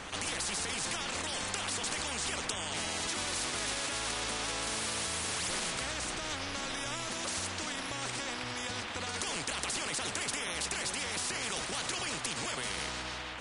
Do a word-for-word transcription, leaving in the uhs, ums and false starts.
dieciséis garrotazos de concierto. Yo esperaba, están aliados tu imagen y el trago. Contrataciones al tres diez, tres diez, cero cuatro veintinueve.